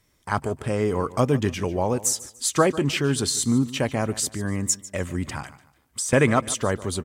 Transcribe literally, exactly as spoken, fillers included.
Apple Pay or other digital wallets, Stripe ensures a smooth checkout experience every time. Setting up Stripe was a